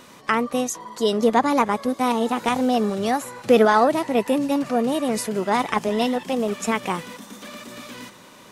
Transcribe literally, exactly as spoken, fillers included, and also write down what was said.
Antes, quien llevaba la batuta era Carmen Muñoz, pero ahora pretenden poner en su lugar a Penélope Menchaca.